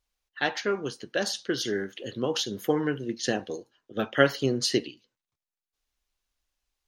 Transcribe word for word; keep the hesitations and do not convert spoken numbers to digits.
Hatra was the best preserved and most informative example of a Parthian city.